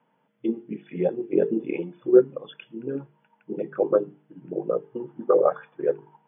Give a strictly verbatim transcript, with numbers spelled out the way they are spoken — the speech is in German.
Inwiefern werden die Einfuhren aus China in den kommenden Monaten überwacht werden?